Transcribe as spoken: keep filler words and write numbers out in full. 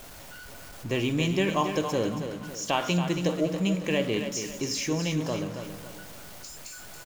The remainder of the film, starting with the opening credits, is shown in color.